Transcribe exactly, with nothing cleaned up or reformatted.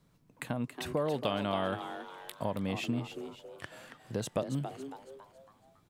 can twirl down our automation with this button.